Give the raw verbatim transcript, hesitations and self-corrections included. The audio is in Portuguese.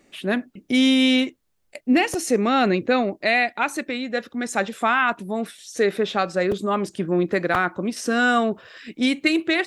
né? E nessa semana, então, é, a C P I deve começar de fato, vão ser fechados aí os nomes que vão integrar a comissão, e tem